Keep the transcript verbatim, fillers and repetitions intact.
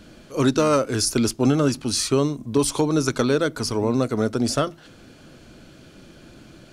Ahorita este, les ponen a disposición dos jóvenes de Calera que se robaron una camioneta Nissan.